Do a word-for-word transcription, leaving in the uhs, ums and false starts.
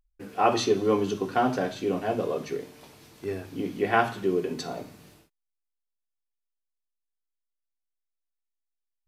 Obviously, in real musical context, you don't have that luxury. Yeah. You, you have to do it in time.